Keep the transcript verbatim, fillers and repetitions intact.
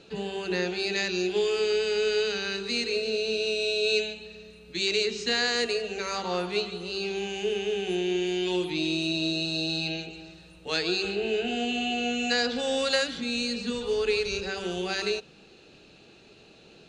من المنذرين بلسان عربي مبين وإنه لفي زبر الأولين.